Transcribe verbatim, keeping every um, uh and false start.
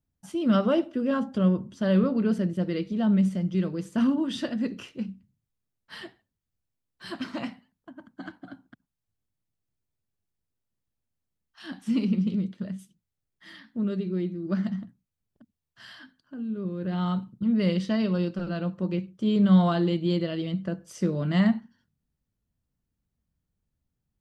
Sì, ma poi più che altro sarei proprio curiosa di sapere chi l'ha messa in giro questa voce, perché... Sì, Limitless, uno di quei due. Allora, invece io voglio tornare un pochettino alle diete e all'alimentazione.